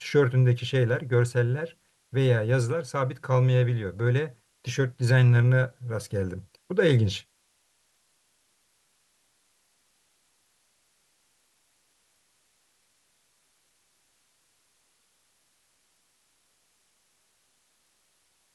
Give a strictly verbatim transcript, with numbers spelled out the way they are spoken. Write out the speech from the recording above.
tişörtündeki şeyler, görseller veya yazılar sabit kalmayabiliyor. Böyle tişört dizaynlarına rast geldim. Bu da ilginç.